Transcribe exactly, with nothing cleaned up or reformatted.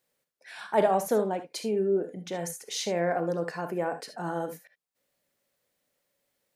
I'd also like to just share a little caveat of